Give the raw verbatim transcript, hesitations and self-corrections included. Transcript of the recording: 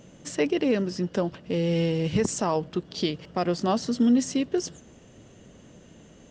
Seguiremos, então, é, ressalto que para os nossos municípios